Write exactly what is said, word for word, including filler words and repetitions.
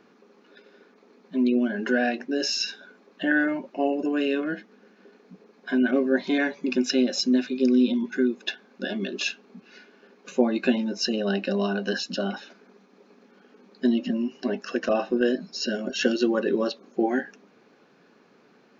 And you want to drag this arrow all the way over, and over here you can say it significantly improved the image. Before you couldn't even see like a lot of this stuff. And you can like click off of it so it shows you what it was before.